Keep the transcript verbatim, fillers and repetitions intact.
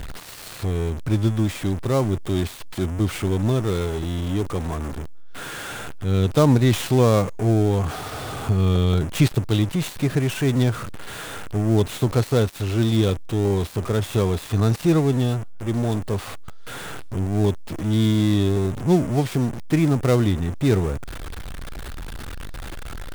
предыдущей управы, то есть бывшего мэра и ее команды. Там речь шла о чисто политических решениях. Вот. Что касается жилья, то сокращалось финансирование ремонтов. Вот. И, ну, в общем, три направления. Первое.